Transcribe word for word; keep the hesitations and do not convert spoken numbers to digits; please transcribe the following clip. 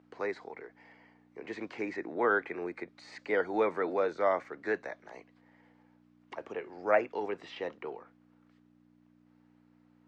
placeholder, you know, just in case it worked and we could scare whoever it was off for good that night. I put it right over the shed door.